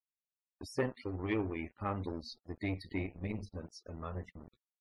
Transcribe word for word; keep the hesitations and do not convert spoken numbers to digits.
The Central Railway handles the day-to-day maintenance and management.